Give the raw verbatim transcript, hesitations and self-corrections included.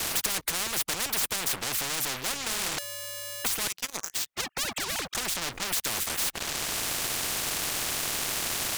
dot com has been indispensable for over one million lives like yours. Personal Post Office.